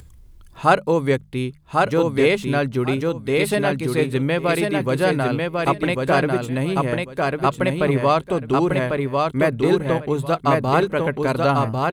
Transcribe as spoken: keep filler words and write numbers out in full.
ਹਰ ਉਹ ਵਿਅਕਤੀ ਜੋ ਦੇਸ਼ ਨਾਲ ਜੁੜੀ ਕਿਸੇ ਨਾ ਕਿਸੇ ਜ਼ਿੰਮੇਵਾਰੀ ਦੀ ਵਜ੍ਹਾ ਨਾਲ ਆਪਣੇ ਘਰ ਵਿੱਚ ਨਹੀਂ ਹੈ, ਆਪਣੇ ਪਰਿਵਾਰ ਤੋਂ ਦੂਰ ਹੈ, ਮੈਂ ਦਿਲ ਤੋਂ ਉਸ ਦਾ ਆਭਾਰ ਪ੍ਰਗਟ ਕਰਦਾ ਹਾਂ।